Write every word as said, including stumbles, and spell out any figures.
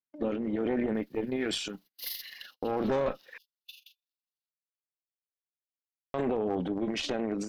yörel yemeklerini yiyorsun. Orada da oldu. Bu Michelin yıldızı